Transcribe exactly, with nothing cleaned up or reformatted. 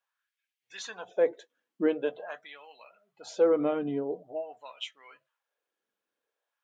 This in effect rendered Abiola the ceremonial war viceroy.